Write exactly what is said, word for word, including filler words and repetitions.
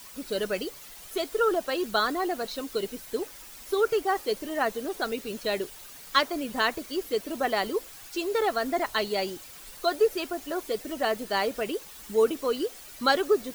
చొరబడి శత్రువులపై బాణాల వర్షం కురిపిస్తూ సూటిగా శత్రురాజును సమీపించాడు. అతని ధాటికి శత్రుబలాలు చిందర వందర అయ్యాయి. కొద్దిసేపట్లో శత్రురాజు గాయపడి ఓడిపోయి మరుగుజ్జు